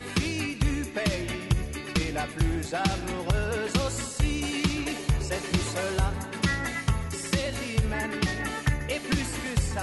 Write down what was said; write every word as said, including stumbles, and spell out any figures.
Fille du pays et la plus amoureuse aussi, c'est tout cela, c'est l'hymen et plus que ça.